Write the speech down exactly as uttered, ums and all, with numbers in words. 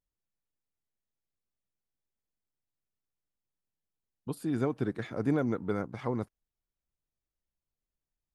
بصي زي ما قلت لك، احنا ادينا بن- بن- بنحاول